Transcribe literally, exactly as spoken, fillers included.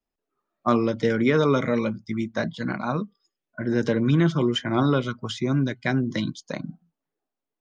En la teoria de la relativitat general, es determina solucionant les equacions de camp d'Einstein.